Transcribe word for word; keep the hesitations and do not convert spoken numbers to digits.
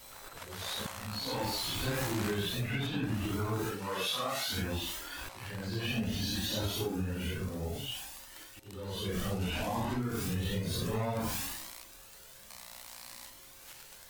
Stakeholders interested in developing more soft skills to transition into successful leadership roles. He is also a published author of Maintains the Law,